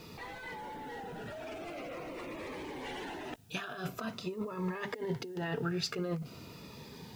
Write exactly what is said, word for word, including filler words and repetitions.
Yeah, fuck you. I'm not gonna do that. We're just gonna